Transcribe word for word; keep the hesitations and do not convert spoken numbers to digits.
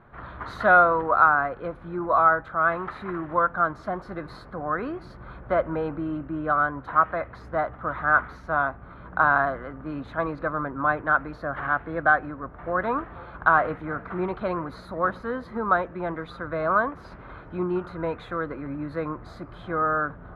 So uh, if you are trying to work on sensitive stories that may be beyond topics that perhaps uh, uh, the Chinese government might not be so happy about you reporting, uh, if you're communicating with sources who might be under surveillance, you need to make sure that you're using secure